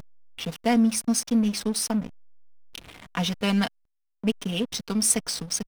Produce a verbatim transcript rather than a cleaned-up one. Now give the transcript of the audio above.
že v té místnosti nejsou sami. A že ten Mickey při tom sexu se